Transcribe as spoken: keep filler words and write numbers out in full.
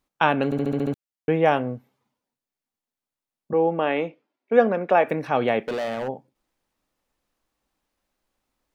อ่านหนังหรือยังรู้ไหมเรื่องนั้นกลายเป็นข่าวใหญ่ไปแล้ว